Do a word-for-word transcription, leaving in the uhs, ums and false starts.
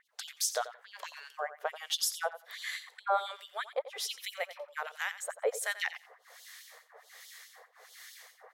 deep stuff, boring financial stuff. Um, the one interesting thing that came out of that is that they said that